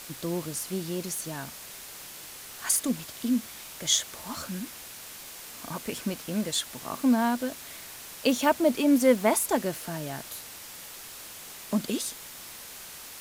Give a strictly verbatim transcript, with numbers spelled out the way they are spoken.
Und Doris wie jedes Jahr: »Hast du mit ihm gesprochen?« Ob ich mit ihm gesprochen habe? Ich habe mit ihm Silvester gefeiert. Und ich?